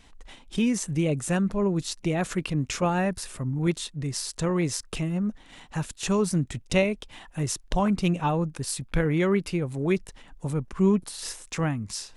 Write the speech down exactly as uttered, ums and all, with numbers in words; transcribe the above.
He's the example which the African tribes from which these stories came have chosen to take as pointing out the superiority of wit over brute strength.